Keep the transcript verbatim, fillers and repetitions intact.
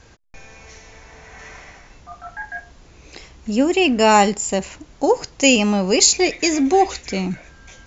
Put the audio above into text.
юрий гальцев ух ты мы вышли из бухты